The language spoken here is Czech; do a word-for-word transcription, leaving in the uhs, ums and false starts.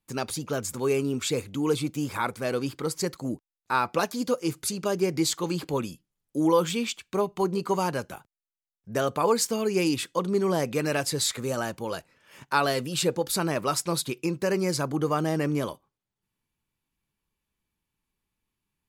například zdvojením všech důležitých hardwarových prostředků. A platí to i v případě diskových polí, úložišť pro podniková data. Dell PowerStore je již od minulé generace skvělé pole, ale výše popsané vlastnosti interně zabudované nemělo.